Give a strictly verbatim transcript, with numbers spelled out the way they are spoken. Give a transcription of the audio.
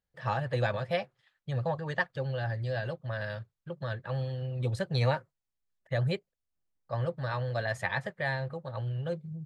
thở thì tùy bài mỗi khác, nhưng mà có một cái quy tắc chung là hình như là lúc mà lúc mà ông dùng sức nhiều á thì ông hít, còn lúc mà ông gọi là xả sức ra, lúc mà ông nói